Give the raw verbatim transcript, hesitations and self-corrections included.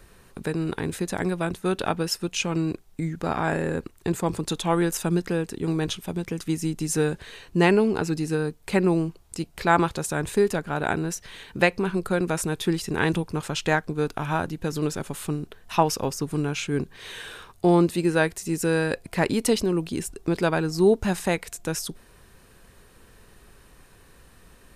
wenn ein Filter angewandt wird, aber es wird schon überall in Form von Tutorials vermittelt, jungen Menschen vermittelt, wie sie diese Nennung, also diese Kennung, die klar macht, dass da ein Filter gerade an ist, wegmachen können, was natürlich den Eindruck noch verstärken wird, aha, die Person ist einfach von Haus aus so wunderschön. Und wie gesagt, diese K I-Technologie ist mittlerweile so perfekt, dass du